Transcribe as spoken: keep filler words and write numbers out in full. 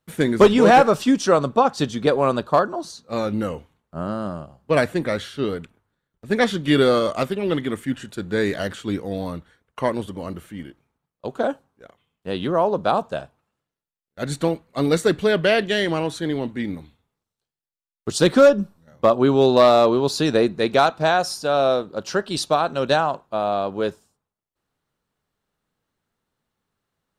thing is, but you have a future on the Bucs. Did you get one on the Cardinals? Uh, no. Oh. But I think I should. I think I should get a. I think I'm going to get a future today, actually, on Cardinals to go undefeated. Okay. Yeah. Yeah, you're all about that. I just don't. Unless they play a bad game, I don't see anyone beating them. Which they could. But we will uh, we will see. They they got past uh, a tricky spot, no doubt, uh, with